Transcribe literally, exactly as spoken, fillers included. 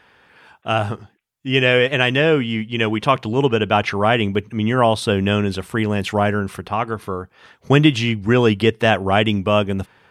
Uh, you know, and I know you, you know, we talked a little bit about your writing, but I mean, you're also known as a freelance writer and photographer. When did you really get that writing bug? And the